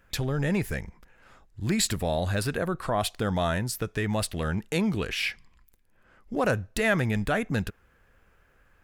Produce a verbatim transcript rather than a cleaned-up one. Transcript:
to learn anything. Least of all has it ever crossed their minds that they must learn English. What a damning indictment